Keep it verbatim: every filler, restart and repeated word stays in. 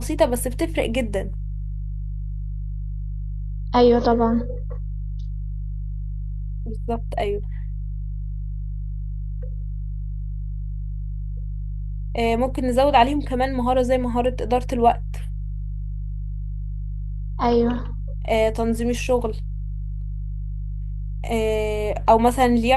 بسيطة بس بتفرق جدا. ايوه طبعا. بالظبط ايوه. آه، ممكن نزود عليهم كمان مهارة زي مهارة إدارة الوقت. ايوه. آه، تنظيم الشغل. آه، او مثلا